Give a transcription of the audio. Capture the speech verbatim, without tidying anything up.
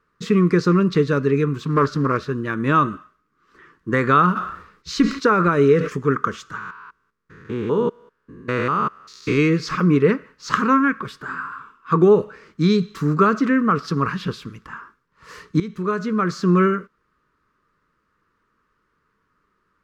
예수님께서는 제자들에게 무슨 말씀을 하셨냐면 내가 십자가에 죽을 것이다. 내가 제삼 일에 살아날 것이다. 하고 이 두 가지를 말씀을 하셨습니다. 이 두 가지 말씀을